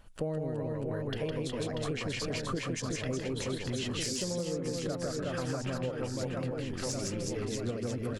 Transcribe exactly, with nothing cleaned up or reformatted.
Foreign world where tables with cushions, cushions and tables, similarly discovered how much what was like is really